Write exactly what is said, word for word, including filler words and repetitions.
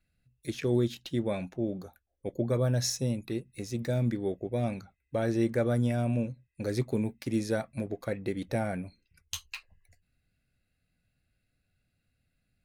eky'Oweekitiibwa Mpuuga okugabana ssente ezigambibwa okuba nga baazeegabanyaamu nga zikunukkiriza mu bukadde bitaano.